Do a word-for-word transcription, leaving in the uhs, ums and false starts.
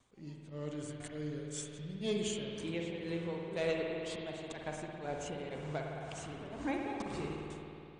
I to ryzyko jest mniejsze. I jeżeli w ogóle utrzyma się taka sytuacja jak w wakacji, to najbardziej.